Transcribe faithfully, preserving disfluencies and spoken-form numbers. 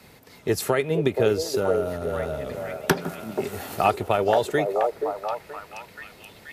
It's frightening because uh, Occupy Wall Street.